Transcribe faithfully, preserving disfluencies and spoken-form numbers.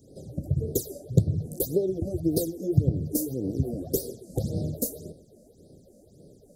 Very, it must be very even, even, even.